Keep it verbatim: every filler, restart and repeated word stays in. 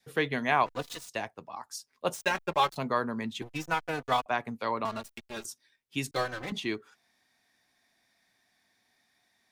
figuring out, let's just stack the box. Let's stack the box on Gardner Minshew. He's not going to drop back and throw it on us because he's Gardner Minshew.